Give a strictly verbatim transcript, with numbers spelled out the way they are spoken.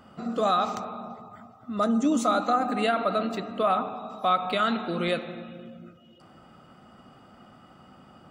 त्वा मंजूषातः क्रियापदं चित्वा वाक्यान् पूरयत्।